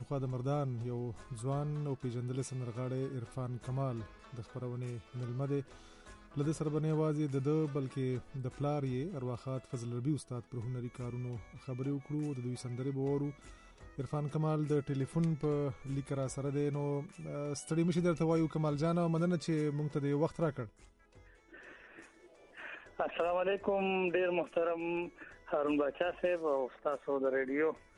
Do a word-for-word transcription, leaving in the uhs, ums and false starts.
خو د مردان یو ځوان او پیژندل سندرغاړی عرفان کمال د خبرونې ملمه دی. لده سره بنې یوازې د ده بلکې د پلار یې ارواخات فضل ربی استاد پر هنري کارونو خبرې وکړو. د دوی سندرې به وورو. عرفان کمال د ټلیفون په لیک را سره دی. نو ستړي مشي درته وایو کمال جان، او مننه چې موږ ته د وخت راکړ. السلام علیکم، ډیر محترم هارون باچا صاحب او تاسو د ریډیو